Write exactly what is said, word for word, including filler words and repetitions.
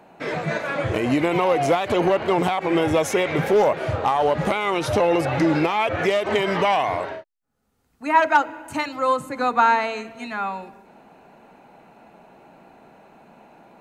And you don't know exactly what's going to happen. As I said before, our parents told us, do not get involved. We had about ten rules to go by, you know,